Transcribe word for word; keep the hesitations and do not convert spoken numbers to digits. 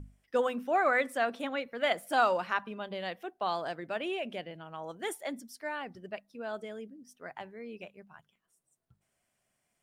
going forward. So can't wait for this. So happy Monday Night Football, everybody. Get in on all of this and subscribe to the BetQL Daily Boost wherever you get your podcasts.